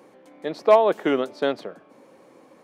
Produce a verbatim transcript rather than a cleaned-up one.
Install a coolant sensor.